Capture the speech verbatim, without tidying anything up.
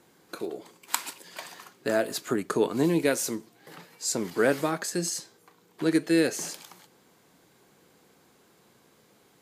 Cool. That is pretty cool. And then we got some some bread boxes. Look at this.